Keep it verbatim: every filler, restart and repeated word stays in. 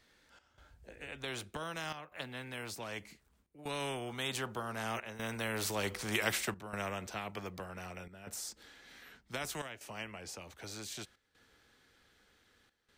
there's burnout, and then there's like, whoa, major burnout, and then there's like the extra burnout on top of the burnout, and that's that's where I find myself, because it's just